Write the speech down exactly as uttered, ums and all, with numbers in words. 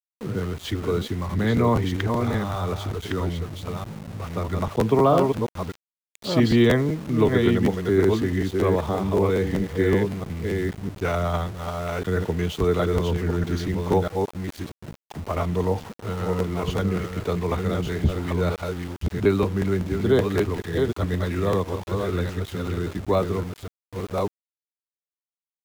cinco décimas menos y a la situación bastante más controlada. Si bien lo que tenemos que seguir trabajando es en que eh, ya en el comienzo del año dos mil veinticinco, comparándolo con eh, los años y quitando las grandes subidas del dos mil veintitrés, que es lo que también ha ayudado a controlar la inflación del veinticuatro,